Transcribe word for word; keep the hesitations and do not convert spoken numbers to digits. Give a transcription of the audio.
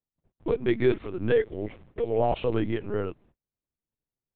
wouldn't be good for the nickels, but we'll also be getting rid of